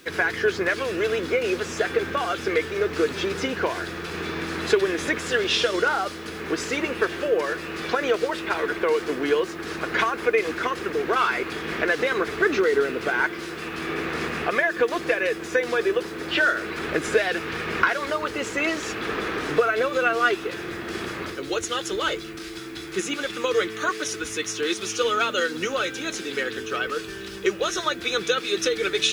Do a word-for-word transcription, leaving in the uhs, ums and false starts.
Manufacturers never really gave a second thought to making a good G T car. So when the six series showed up, with seating for four, plenty of horsepower to throw at the wheels, a confident and comfortable ride, and a damn refrigerator in the back, America looked at it the same way they looked at the Cure and said, I don't know what this is, but I know that I like it. And what's not to like? Because even if the motoring purpose of the six series was still a rather new idea to the American driver, it wasn't like B M W had taken a big